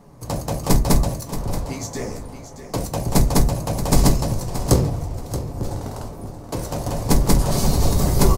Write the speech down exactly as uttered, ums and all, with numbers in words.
He's dead. He's dead.